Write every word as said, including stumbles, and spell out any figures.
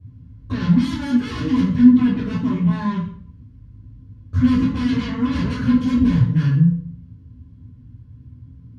แต่แม่เราก็ยังเห็นทำตัวปกติได้ใครจะไปรู้ว่าเขาคิดแบบนั้น